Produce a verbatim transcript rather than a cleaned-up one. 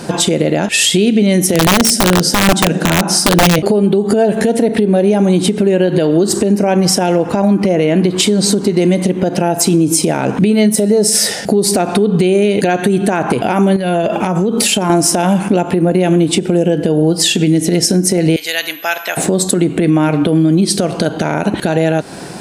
cererea și, bineînțeles, s-a încercat să ne conducă către primăria municipiului Rădăuț pentru a ni se aloca un teren de cinci sute de metri pătrați inițial. Bineînțeles, cu statut de gratuitate. Am uh, avut șansa la primăria municipiului Rădăuț și, bineînțeles, înțelegerea din partea fostului primar, domnul Nistor Tătar, care era